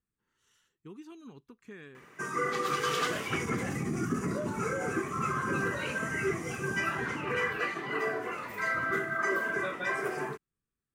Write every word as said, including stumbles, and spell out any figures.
여기서는 어떻게